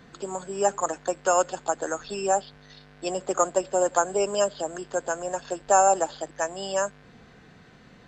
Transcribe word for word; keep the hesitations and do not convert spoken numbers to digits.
últimos días con respecto a otras patologías, y en este contexto de pandemia se han visto también afectadas la cercanía